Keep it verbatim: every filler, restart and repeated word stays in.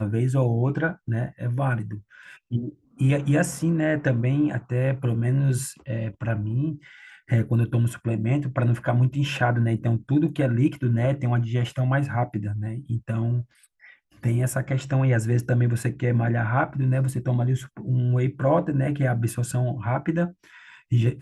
vez ou outra, né, é válido. E, e, e assim, né, também, até pelo menos é, para mim, é, quando eu tomo suplemento, para não ficar muito inchado, né, então tudo que é líquido, né, tem uma digestão mais rápida, né, então tem essa questão aí, às vezes também você quer malhar rápido, né, você toma ali um whey protein, né, que é a absorção rápida,